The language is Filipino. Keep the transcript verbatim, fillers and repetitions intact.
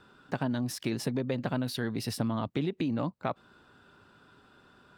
ka ng skills, nagbebenta ka ng services sa mga Pilipino, kap